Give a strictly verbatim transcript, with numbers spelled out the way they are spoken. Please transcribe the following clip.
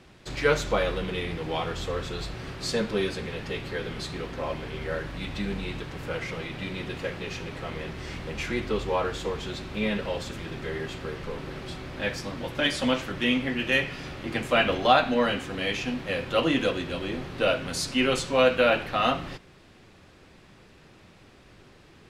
Just by eliminating the water sources simply isn't going to take care of the mosquito problem in your yard. You do need the professional, you do need the technician to come in and treat those water sources and also do the barrier spray programs. Excellent. Well, thanks so much for being here today. You can find a lot more information at w w w dot mosquito squad dot com.